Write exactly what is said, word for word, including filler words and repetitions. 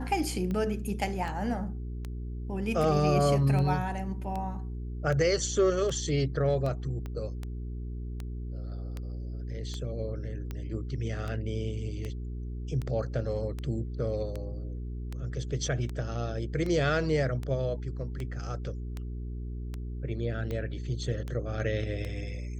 Anche il cibo di italiano? O lì ti riesci a Um, trovare un po'. Adesso si trova tutto. Eh, adesso nel- negli ultimi anni importano tutto, anche specialità. I primi anni era un po' più complicato. I primi anni era difficile trovare